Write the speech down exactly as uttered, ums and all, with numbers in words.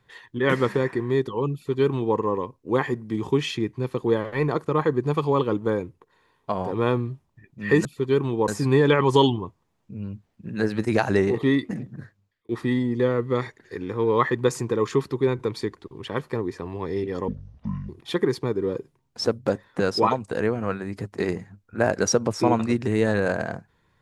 لعبة فيها كمية عنف غير مبررة، واحد بيخش يتنفخ، ويا عيني اكتر واحد بيتنفخ هو الغلبان. اه. تمام. مم. تحس في غير مبرر، تحس بس ان هي لعبة ظلمة. مم. الناس بتيجي عليه. وفي وفي لعبة اللي هو واحد بس انت لو شفته كده انت مسكته، مش عارف كانوا بيسموها ايه يا رب، مش فاكر اسمها دلوقتي. ثبت وع... صنم تقريبا، ولا دي كانت ايه؟ لا، ده ثبت صنم دي لا اللي هي